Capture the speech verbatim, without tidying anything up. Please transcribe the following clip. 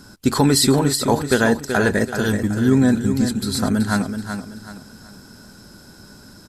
Die Kommission ist auch bereit, alle weiteren Bemühungen in diesem Zusammenhang